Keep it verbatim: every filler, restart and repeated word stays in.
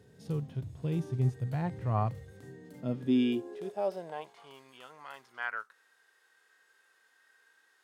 episode took place against the backdrop of the two thousand nineteen Young Minds Matter